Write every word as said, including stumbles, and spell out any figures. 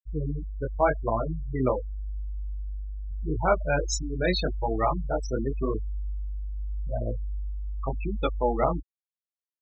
in the pipeline below. We have a simulation program, that's a little uh, computer program